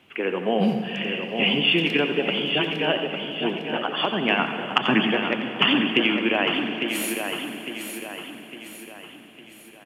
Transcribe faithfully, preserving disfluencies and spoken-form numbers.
けれども、うん、編集に比べてやっぱ日差しがなんか肌に当たる日差しが痛いっていうぐらいっていうぐらい